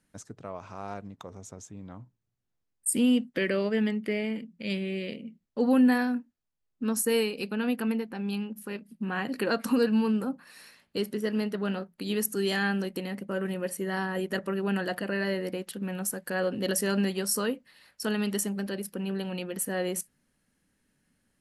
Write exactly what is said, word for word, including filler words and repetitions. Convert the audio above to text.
Es que trabajar ni cosas así, ¿no? Sí, pero obviamente eh, hubo una, no sé, económicamente también fue mal, creo, a todo el mundo, especialmente, bueno, que yo iba estudiando y tenía que pagar la universidad y tal, porque, bueno, la carrera de Derecho, al menos acá, donde, de la ciudad donde yo soy, solamente se encuentra disponible en universidades